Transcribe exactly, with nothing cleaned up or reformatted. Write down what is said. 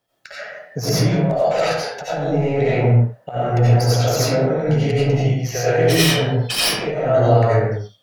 Sie war oft Anlegerin an Demonstrationen gegen die israelischen Sperranlagen.